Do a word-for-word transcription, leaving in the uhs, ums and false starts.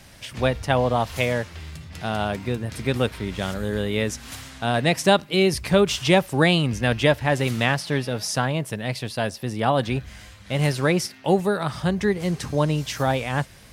wet toweled off hair. Uh, good. That's a good look for you, John. It really, really is. Uh, next up is Coach Jeff Rains. Now, Jeff has a Master's of Science in Exercise Physiology and has raced over one hundred twenty triathletes.